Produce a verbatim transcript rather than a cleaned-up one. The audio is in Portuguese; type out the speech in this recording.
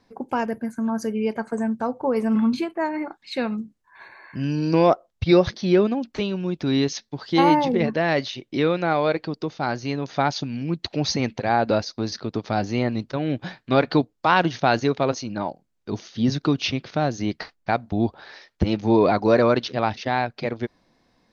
culpada, pensando, nossa, eu devia estar fazendo tal coisa, não devia estar relaxando. No... Pior que eu não tenho muito isso, porque de Sério? verdade, eu na hora que eu tô fazendo, eu faço muito concentrado as coisas que eu tô fazendo. Então, na hora que eu paro de fazer, eu falo assim, não, eu fiz o que eu tinha que fazer, acabou. Tem, vou, agora é hora de relaxar, quero ver